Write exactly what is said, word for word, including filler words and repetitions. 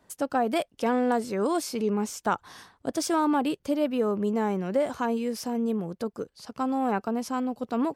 スト会でギャンラジオを知りました。私はあまりテレビを見ないので俳優さんにも疎く、坂上茜さんのことも